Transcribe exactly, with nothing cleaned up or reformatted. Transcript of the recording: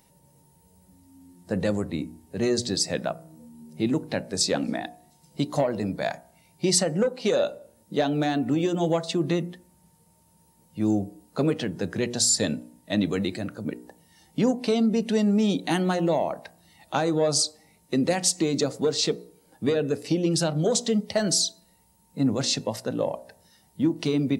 The devotee raised his head up. He looked at this young man. He called him back. He said, "Look here, young man, do you know what you did? You committed the greatest sin anybody can commit. You came between me and my Lord. I was in that stage of worship where the feelings are most intense in worship of the Lord. You came between